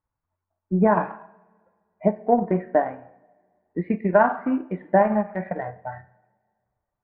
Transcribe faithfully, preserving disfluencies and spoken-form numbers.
Ja, het komt dichtbij. De situatie is bijna vergelijkbaar.